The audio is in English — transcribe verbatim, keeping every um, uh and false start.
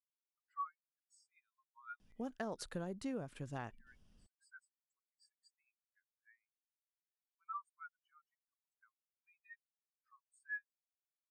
What else could I do after that?